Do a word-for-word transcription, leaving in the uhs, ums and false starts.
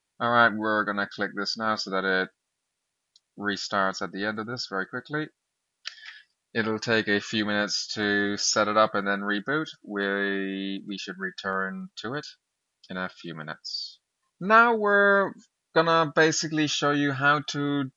Alright, we're gonna click this now so that it restarts at the end of this very quickly. It'll take a few minutes to set it up and then reboot. We, we should return to it in a few minutes. Now we're gonna basically show you how to